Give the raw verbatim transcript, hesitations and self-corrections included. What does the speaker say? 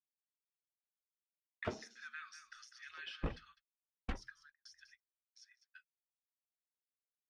Ist pervers, dass derlei Schandtaten als Kavaliersdelikt angesehen werden.